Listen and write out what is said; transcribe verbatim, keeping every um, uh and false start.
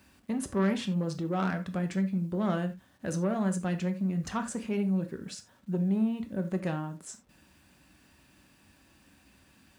Inspiration was derived by drinking blood as well as by drinking intoxicating liquors, the mead of the gods.